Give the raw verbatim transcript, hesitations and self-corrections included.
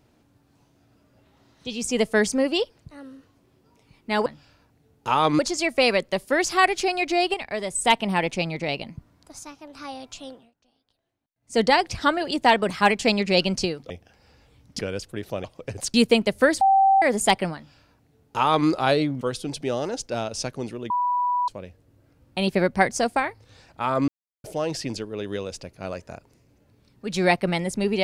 Did you see the first movie? Um. Now, um, which is your favorite? The first How to Train Your Dragon or the second How to Train Your Dragon? The second How to Train Your Dragon. So, Doug, tell me what you thought about How to Train Your Dragon two. Good, that's pretty funny. It's Do you think the first or the second one? Um, I first one, to be honest. Uh, second one's really it's funny. Any favorite parts so far? Um, flying scenes are really realistic. I like that. Would you recommend this movie to